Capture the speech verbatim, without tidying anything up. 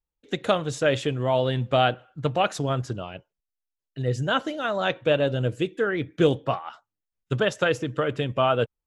the conversation rolling, but the Bucks won tonight. And there's nothing I like better than a victory Built Bar. The best tasting protein bar that